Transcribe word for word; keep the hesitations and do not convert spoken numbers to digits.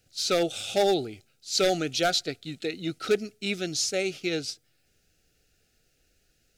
so holy, so majestic, you, that you couldn't even say his